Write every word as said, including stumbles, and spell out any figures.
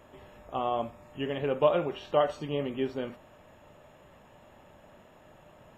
Um, you're going to hit a button which starts the game and gives them